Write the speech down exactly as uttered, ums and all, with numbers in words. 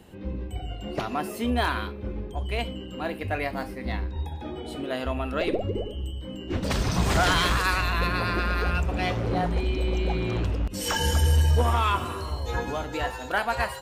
sama singa. Oke, mari kita lihat hasilnya. Bismillahirrahmanirrahim. Ah, apa yang terjadi? Wah, luar biasa. Berapa, Kas?